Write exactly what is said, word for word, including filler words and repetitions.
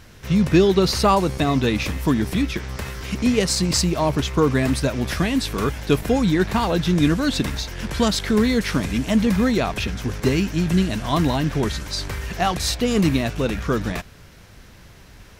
You build a solid foundation for your future. E S C C offers programs that will transfer to four-year college and universities, plus career training and degree options with day, evening, and online courses. Outstanding athletic program.